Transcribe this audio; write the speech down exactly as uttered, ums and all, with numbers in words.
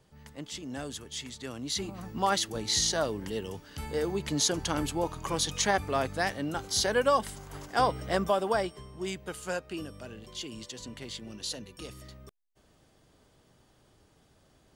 And she knows what she's doing. You see, mice weigh so little. Uh, we can sometimes walk across a trap like that and not set it off. Oh, and by the way, we prefer peanut butter to cheese, just in case you want to send a gift.